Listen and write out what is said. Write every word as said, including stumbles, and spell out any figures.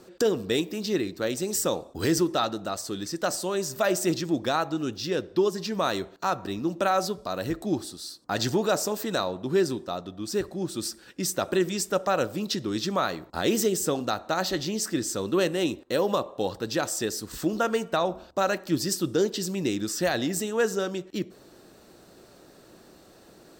também tem direito à isenção. O resultado das solicitações vai ser divulgado no dia doze de maio, abrindo um prazo para recursos. A divulgação final do resultado dos recursos está prevista para vinte e dois de maio. A isenção da taxa de inscrição do Enem é uma porta de acesso fundamental para que os estudantes mineiros realizem o exame e